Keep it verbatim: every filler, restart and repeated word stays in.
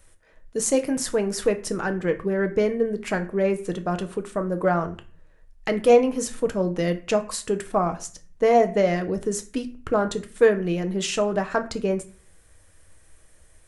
The second swing swept him under it, where a bend in the trunk raised it about a foot from the ground. And gaining his foothold there, Jock stood fast, there, there, with his feet planted firmly and his shoulder humped against